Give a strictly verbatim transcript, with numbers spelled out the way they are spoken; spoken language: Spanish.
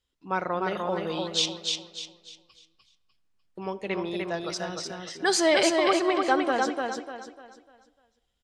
marrones, marrones o beige. Como cremita, cosas así. No sé, no es sé, como es que me encanta, me encanta eso.